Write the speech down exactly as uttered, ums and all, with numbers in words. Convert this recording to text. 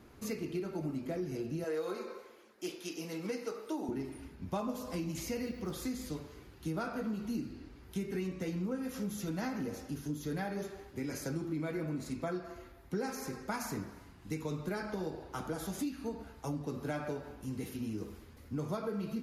que quiero comunicarles el día de hoy es que en el mes de octubre vamos a iniciar el proceso que va a permitir que treinta y nueve funcionarias y funcionarios de la salud primaria municipal place, pasen de contrato a plazo fijo a un contrato indefinido. Nos va a permitir